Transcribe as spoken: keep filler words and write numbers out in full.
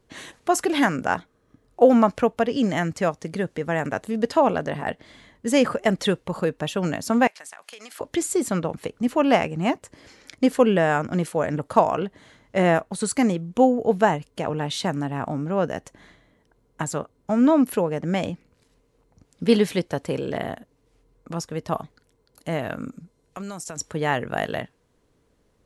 Vad skulle hända om man proppade in en teatergrupp i varenda? Att vi betalade det här. Vi säger en trupp på sju personer som verkligen säger, okej, ni får precis som de fick. Ni får lägenhet, ni får lön och ni får en lokal. Eh, och så ska ni bo och verka och lära känna det här området. Alltså, om någon frågade mig, vill du flytta till, eh, vad ska vi ta? Eh, om någonstans på Järva eller